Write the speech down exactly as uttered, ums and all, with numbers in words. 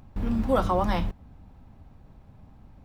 พูดกับเขาว่าไง